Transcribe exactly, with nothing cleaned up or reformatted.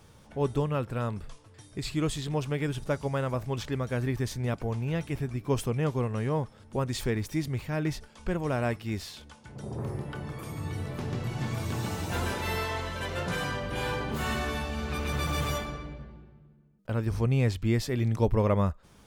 Ο Ντόναλντ Τραμπ. Ισχυρός σεισμός μέγεθους επτά κόμμα ένα βαθμού της κλίμακας Ρίχτερ στην Ιαπωνία και θετικό στο νέο κορονοϊό, ο αντισφαιριστής Μιχάλης Περβολαράκης. Ραδιοφωνία Ες Μπι Ες, ελληνικό πρόγραμμα.